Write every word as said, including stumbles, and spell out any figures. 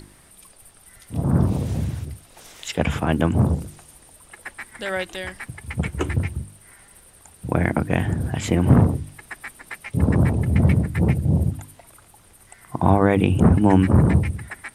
Just gotta find them. They're right there. Where? Okay, I see them. Already, come on.